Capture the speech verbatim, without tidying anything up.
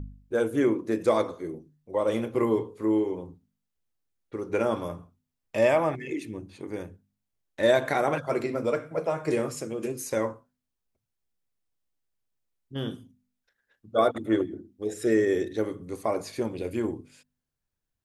Já viu The Dogville? Agora indo pro, pro, pro drama. É ela mesma, deixa eu ver. É, caramba, cara, que adora como tá uma criança, meu Deus do céu. Hum, Dogville. Você já ouviu falar desse filme? Já viu?